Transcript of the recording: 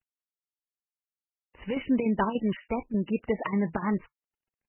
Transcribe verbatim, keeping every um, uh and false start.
Zwischen den beiden Städten gibt es eine Bahn.